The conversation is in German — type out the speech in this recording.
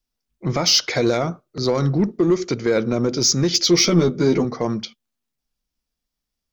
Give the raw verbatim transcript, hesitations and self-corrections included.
Waschkeller sollen gut belüftet werden, damit es nicht zu Schimmelbildung kommt.